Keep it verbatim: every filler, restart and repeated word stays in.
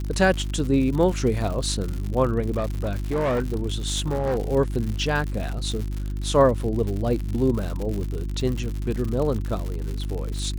Attached to the Moultrie house and wandering about the backyard, there was a small orphan jackass, a sorrowful little light blue mammal with a tinge of bitter melancholy in his voice.